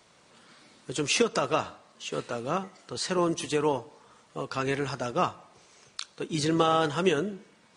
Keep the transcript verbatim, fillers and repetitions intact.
좀 쉬었다가 쉬었다가 또 새로운 주제로 강의를 하다가 또 잊을만 하면